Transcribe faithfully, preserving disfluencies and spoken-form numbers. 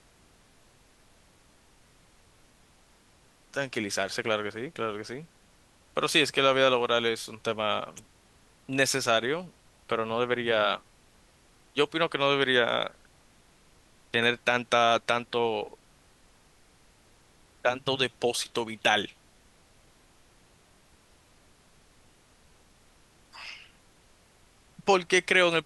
Tranquilizarse, claro que sí, claro que sí. Pero sí, es que la vida laboral es un tema necesario, pero no debería, yo opino que no debería tener tanta, tanto, tanto depósito vital. ¿Por qué creo en el